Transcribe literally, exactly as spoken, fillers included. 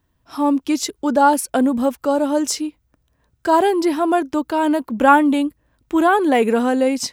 हम किछु उदास अनुभव कऽ रहल छी कारण जे हमर दोकानक ब्रांडिंग पुरान लागि रहल अछि।